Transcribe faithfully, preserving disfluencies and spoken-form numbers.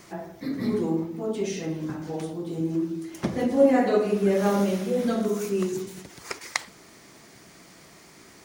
budú potešením a povzbudením. Ten poriadok ich je veľmi jednoduchý,